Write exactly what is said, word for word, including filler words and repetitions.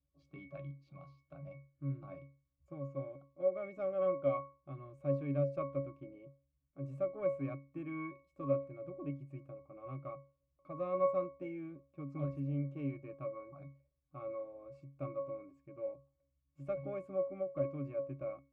していたりしましたね。うん、はい。そうそう。大神さんがなんかあの最初いらっしゃった時に自作 オーエス やってる人だっていうのはどこで気づいたのかな。なんか風穴さんっていう共通の知人経由で多分、はい、あの知ったんだと思うんですけど、自作 オーエス 黙々会当時やってた